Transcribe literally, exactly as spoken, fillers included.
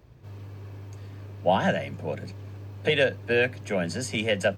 Why are they important? Peter Burke joins us. He heads up